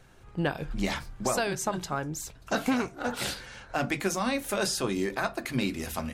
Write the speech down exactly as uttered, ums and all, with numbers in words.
No. Yeah. Well, so sometimes. Okay, okay. Uh, because I first saw you at the Comedia, funnily